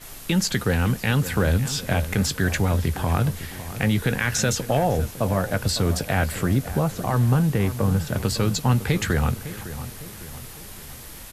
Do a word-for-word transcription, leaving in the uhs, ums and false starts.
Instagram and Threads at ConspiritualityPod. And you can access all of our episodes ad-free, plus our Monday bonus episodes on Patreon.